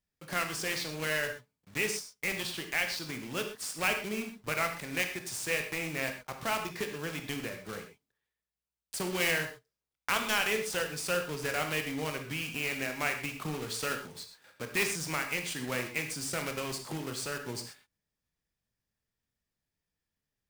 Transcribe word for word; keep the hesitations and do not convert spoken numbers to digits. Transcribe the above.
a conversation where this industry actually looks like me, but I'm connected to said thing that I probably couldn't really do that great. To where I'm not in certain circles that I maybe want to be in that might be cooler circles. But this is my entryway into some of those cooler circles.